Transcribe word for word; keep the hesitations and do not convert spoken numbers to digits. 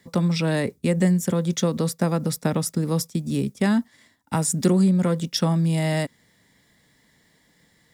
o tom, že jeden z rodičov dostáva do starostlivosti dieťa a s druhým rodičom je